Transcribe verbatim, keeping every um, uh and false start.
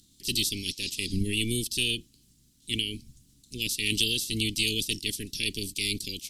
to do something like that, Chapin, where you move to, you know, Los Angeles and you deal with a different type of gang culture.